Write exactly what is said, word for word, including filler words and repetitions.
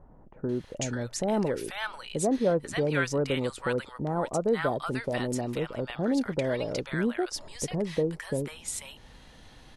troops, and their families. As N P R's Daniel Werdling reports, now other vets and family members are turning to Barrel Arrow's music because they say